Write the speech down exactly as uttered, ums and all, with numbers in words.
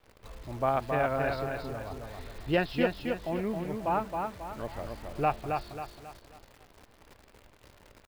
On va faire euh, ceci. Bien sûr, bien sûr on n'ouvre pas la face.